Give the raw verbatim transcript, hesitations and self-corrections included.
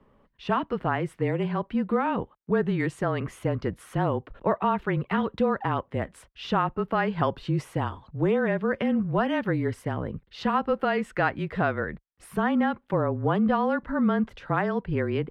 Shopify's there to help you grow. Whether you're selling scented soap or offering outdoor outfits, Shopify helps you sell. Wherever and whatever you're selling, Shopify's got you covered. Sign up for a one dollar per month trial period